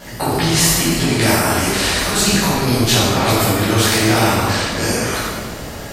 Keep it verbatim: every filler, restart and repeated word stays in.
con gli stili legali. Così comincia la razza dello schiavo. Eh,